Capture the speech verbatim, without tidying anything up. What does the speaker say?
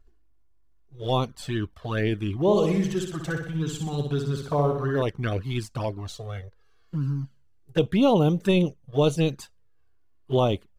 want to play the, well, he's just protecting his small business card, where you're like, no, he's dog whistling. Mm-hmm. The B L M thing wasn't like